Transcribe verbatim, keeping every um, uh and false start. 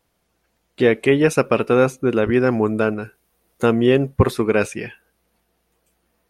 que aquellas apartadas de la vida mundana, también por su gracia.